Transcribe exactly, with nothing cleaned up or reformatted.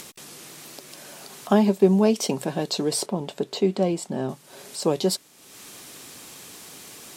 I have been waiting for her to respond for two days now, so I just...